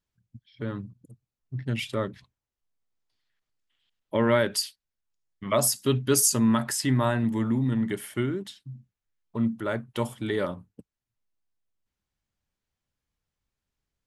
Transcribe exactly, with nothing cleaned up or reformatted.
Schön. Okay, stark. Alright. Was wird bis zum maximalen Volumen gefüllt und bleibt doch leer?